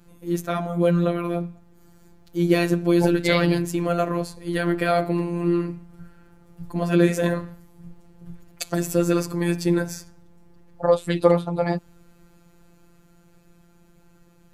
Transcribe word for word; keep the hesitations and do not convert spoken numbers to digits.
y estaba muy bueno, la verdad. Y ya ese pollo se lo echaba yo encima al arroz y ya me quedaba como un, ¿cómo se le dice? Estas de las comidas chinas. Arroz frito, arroz cantonés.